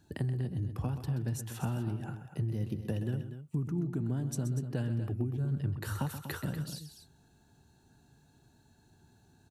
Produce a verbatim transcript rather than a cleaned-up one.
Ende in Porta Westphalia in der Libelle, wo du gemeinsam mit deinen Brüdern im Kraftkreis